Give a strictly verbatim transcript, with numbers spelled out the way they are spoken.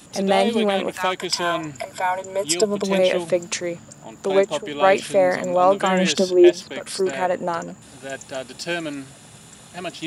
And then he went without the cow, and found in midst of the way a fig tree, the which was right fair and well garnished of leaves, but fruit had it none. That uh, determine how much